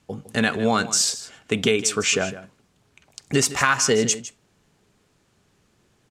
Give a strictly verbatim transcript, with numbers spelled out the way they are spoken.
and at once the gates were shut. This passage